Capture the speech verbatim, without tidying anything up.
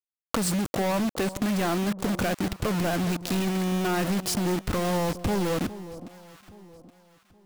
показником тих наявних конкретних проблем, які навіть не про полон.